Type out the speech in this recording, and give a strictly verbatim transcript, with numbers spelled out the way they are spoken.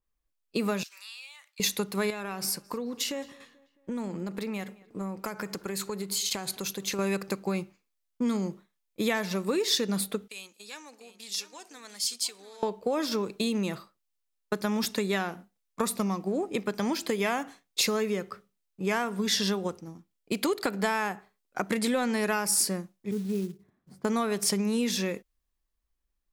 и важнее, и что твоя раса круче. Ну, например, э, как это происходит сейчас, то, что человек такой, ну, я же выше на ступень, и я могу убить животного, носить его кожу и мех, потому что я просто могу, и потому что я человек, я выше животного. И тут, когда определенные расы людей становятся ниже,